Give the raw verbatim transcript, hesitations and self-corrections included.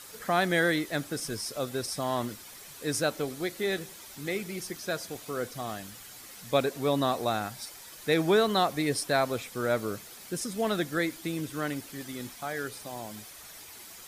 primary emphasis of this psalm is that the wicked may be successful for a time, but it will not last. They will not be established forever. This is one of the great themes running through the entire psalm.